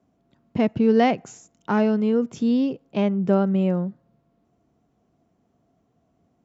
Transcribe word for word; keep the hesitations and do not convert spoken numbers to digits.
Papulex Ionil T and Dermale